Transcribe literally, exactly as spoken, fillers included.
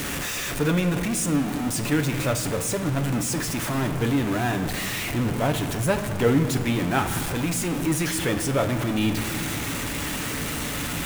But I mean, the peace and security cluster got seven hundred sixty-five billion rand in the budget. Is that going to be enough? Policing is expensive. I think we need